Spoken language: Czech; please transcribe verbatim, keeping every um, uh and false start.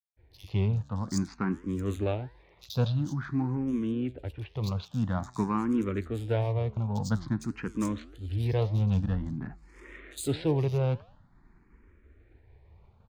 ti toho instantního zla, kteří už mohou mít, ať už to množství dávkování, velikost dávek, nebo obecně tu četnost výrazně někde jinde. To jsou lidé,